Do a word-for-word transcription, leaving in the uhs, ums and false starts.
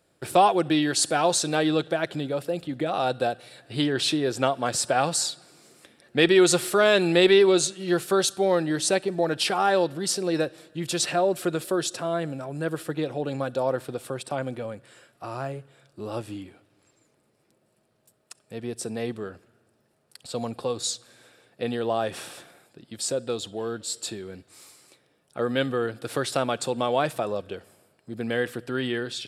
Your thought would be your spouse, and now you look back and you go, thank you, God, that he or she is not my spouse. Maybe it was a friend. Maybe it was your firstborn, your secondborn, a child recently that you've just held for the first time. And I'll never forget holding my daughter for the first time and going, I love you. Maybe it's a neighbor, someone close in your life that you've said those words to. And I remember the first time I told my wife I loved her. We've been married for three years,